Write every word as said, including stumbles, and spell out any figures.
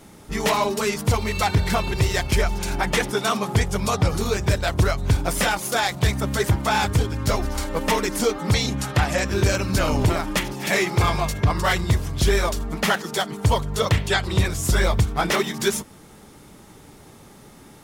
You always told me about the company I kept. I guess that I'm a victim of the hood that I rep. A Southside gangster facing five to the door. Before they took me, I had to let them know. Hey mama, I'm writing you from jail. Them crackers got me fucked up, got me in a cell. I know you disappointed.